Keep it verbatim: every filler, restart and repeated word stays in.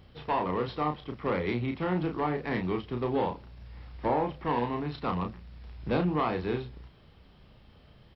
His follower stops to pray. He turns at right angles to the walk, falls prone on his stomach, then rises,